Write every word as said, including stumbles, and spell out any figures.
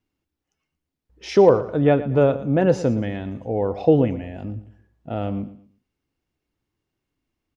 Sure. Yeah, the medicine man or holy man, um,